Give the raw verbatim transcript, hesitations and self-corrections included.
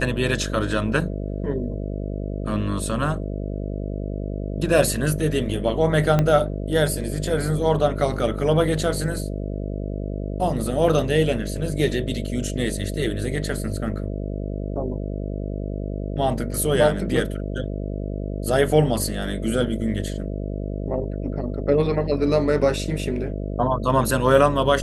Seni bir yere çıkaracağım de. Hmm. Ondan sonra gidersiniz dediğim gibi. Bak o mekanda yersiniz, içersiniz, oradan kalkar klaba geçersiniz. Ondan sonra oradan da eğlenirsiniz. Gece bir iki üç neyse işte evinize geçersiniz kanka. Tamam. Mantıklısı o yani. Mantıklı. Diğer türlü zayıf olmasın yani. Güzel bir gün geçirin. Mantıklı kanka. Ben o zaman hazırlanmaya başlayayım şimdi. Tamam tamam sen oyalanma baş.